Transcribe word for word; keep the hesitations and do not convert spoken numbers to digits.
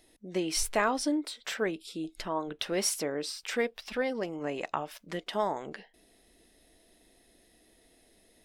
These thousand tricky tongue twisters trip thrillingly off the tongue.